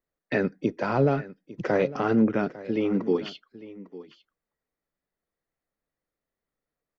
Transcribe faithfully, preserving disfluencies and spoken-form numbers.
en itala kaj angla lingvoj.